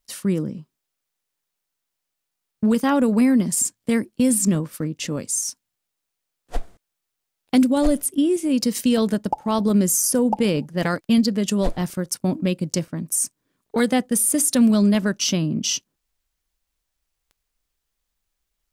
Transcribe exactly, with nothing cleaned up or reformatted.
freely. Without awareness, there is no free choice. And while it's easy to feel that the problem is so big that our individual efforts won't make a difference, or that the system will never change,